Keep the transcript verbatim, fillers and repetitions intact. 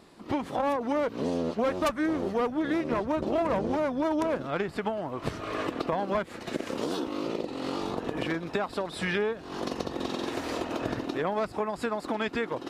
Peu franc, ouais, ouais, t'as vu, ouais, ouais, ligne, ouais, gros là, ouais, ouais, ouais. Allez, c'est bon. Enfin, bref. Je vais me taire sur le sujet. Et on va se relancer dans ce qu'on était, quoi.